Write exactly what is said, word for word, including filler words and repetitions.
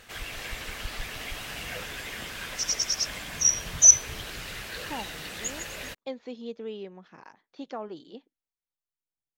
ของ เอ็น ซี ที Dream ค่ะ ที่เกาหลี